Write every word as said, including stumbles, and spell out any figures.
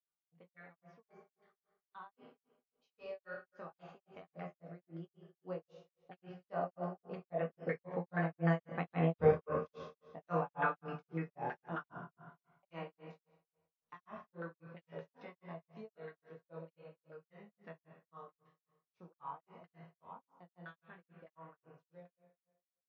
their source. I share, so I see a therapist every week, which I'm so incredibly grateful for, and I realize that my financial coach has allowed me to do that. Uh, and after we finish this session, I feel there's just so many emotions that have come to rise and thoughts, and then I'm trying to get on my Instagram